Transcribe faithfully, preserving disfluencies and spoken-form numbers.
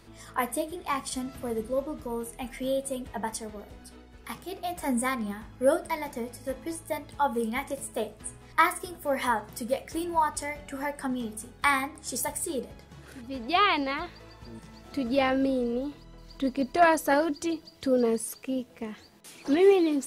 are taking action for the global goals and creating a better world. A kid in Tanzania wrote a letter to the President of the United States asking for help to get clean water to her community, and she succeeded. Vijana tujiamini, tukitoa sauti tunasikika. Mimi ni